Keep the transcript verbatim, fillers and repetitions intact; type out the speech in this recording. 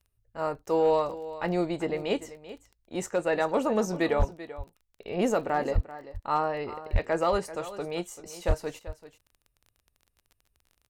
то они увидели медь и сказали, а можно мы заберем? И забрали. А оказалось то, что медь сейчас очень